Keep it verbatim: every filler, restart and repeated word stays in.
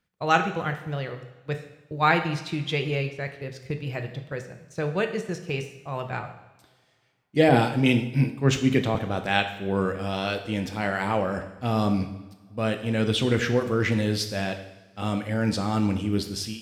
a lot of people aren't familiar with why these two J E A executives could be headed to prison. So what is this case all about? Yeah, I mean, of course, we could talk about that for uh, the entire hour. Um, but, you know, the sort of short version is that um, Aaron Zahn, when he was the C